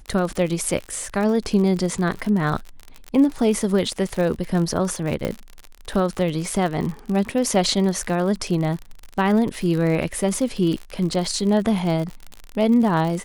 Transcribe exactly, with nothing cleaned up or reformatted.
twelve thirty-six. Scarlatina does not come out, in the place of which the throat becomes ulcerated. twelve thirty-seven. Retrocession of scarlatina, violent fever, excessive heat, congestion of the head, reddened eyes,